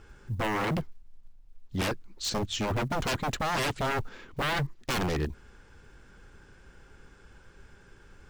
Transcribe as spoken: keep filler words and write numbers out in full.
bored, yet since you have been talking to my wife, you were animated.